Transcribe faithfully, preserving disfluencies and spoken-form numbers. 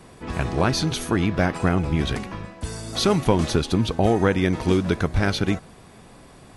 and license-free background music. Some phone systems already include the capacity